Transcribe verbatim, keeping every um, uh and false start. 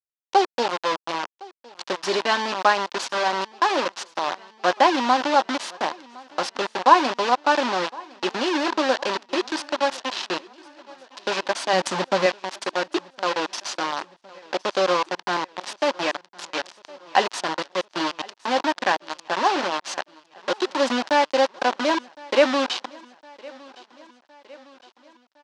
Поговаривали, что в деревянной бане весела Михайловского вода не могла блистать, поскольку баня была парной и в ней не было электрического освещения. Что же касается до поверхности воды колодца сама, у которого, как нам достоверно известно, Александр Трофимович неоднократно останавливался, то тут возникает ряд проблем, требующих